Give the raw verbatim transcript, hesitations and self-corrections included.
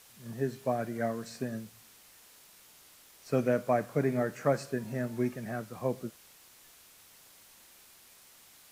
in his body our sin, so that by putting our trust in him, we can have the hope of